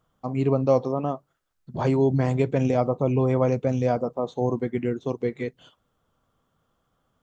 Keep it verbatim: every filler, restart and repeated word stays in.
अमीर बंदा होता था ना, तो भाई वो महंगे पेन ले आता था, लोहे वाले पेन ले आता था, सौ रुपए के, डेढ़ सौ रुपए के।